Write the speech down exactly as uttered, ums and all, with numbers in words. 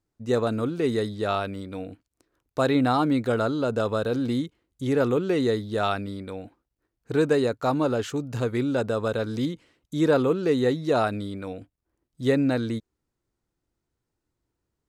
ದ್ಯವನೊಲ್ಲೆಯಯ್ಯಾ ನೀನು ಪರಿಣಾಮಿಗಳಲ್ಲದವರಲ್ಲಿ ಇರಲೊಲ್ಲೆಯಯ್ಯಾ ನೀನು ಹೃದಯ ಕಮಲ ಶುದ್ಧವಿಲ್ಲದವರಲ್ಲಿ ಇರಲೊಲ್ಲೆಯಯ್ಯಾ ನೀನು ಎನ್ನಲ್ಲಿ